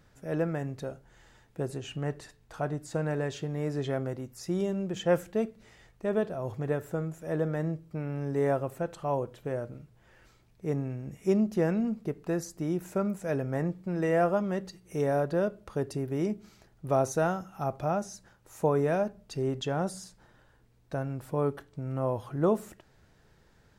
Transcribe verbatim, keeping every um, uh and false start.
Elemente. Wer sich mit traditioneller chinesischer Medizin beschäftigt, der wird auch mit der Fünf-Elementen-Lehre vertraut werden. In Indien gibt es die Fünf-Elementen-Lehre mit Erde, Prithvi, Wasser, Apas, Feuer, Tejas, dann folgt noch Luft,